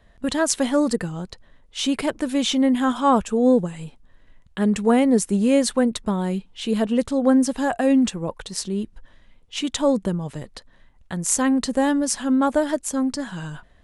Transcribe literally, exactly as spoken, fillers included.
But as for Hildegard, she kept the vision in her heart alway, and when, as the years went by, she had little ones of her own to rock to sleep, she told them of it, and sang to them as her mother had sung to her.